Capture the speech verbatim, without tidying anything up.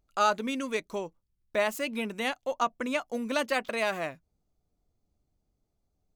ਆਦਮੀ ਨੂੰ ਵੇਖੋ। ਪੈਸੇ ਗਿਣਦਿਆਂ ਉਹ ਆਪਣੀਆਂ ਉਂਗਲਾਂ ਚੱਟ ਰਿਹਾ ਹੈ।